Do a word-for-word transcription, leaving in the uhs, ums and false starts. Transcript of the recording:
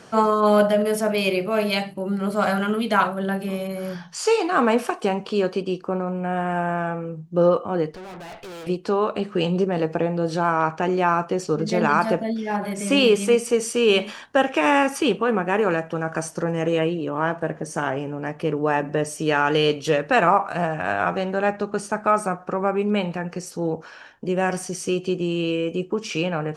No, dal mio sapere, poi ecco, non lo so, è una novità quella che... Sì, no, ma infatti anch'io ti dico, non, ehm, boh, ho detto vabbè, evito e quindi me le prendo già tagliate, Le prendi già surgelate. tagliate, te Sì, sì, quindi... sì, sì, perché sì, poi magari ho letto una castroneria io, eh, perché sai, non è che il web sia legge, però eh, avendo letto questa cosa probabilmente anche su diversi siti di, di cucina, ho detto